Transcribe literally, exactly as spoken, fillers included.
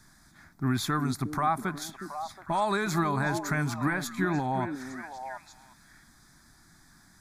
through his servants the prophets. All Israel has transgressed your law.